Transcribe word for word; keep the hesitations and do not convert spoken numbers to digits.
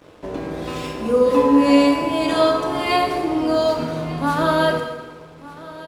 Yo me lo tengo.